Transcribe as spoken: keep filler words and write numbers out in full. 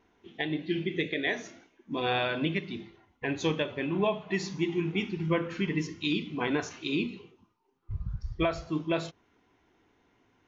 and it will be taken as uh, negative, and so the value of this bit will be two to the power three, that is eight minus eight plus two plus